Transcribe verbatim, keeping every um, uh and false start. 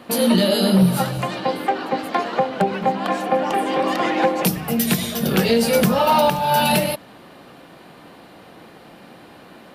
to love. Raise your voice.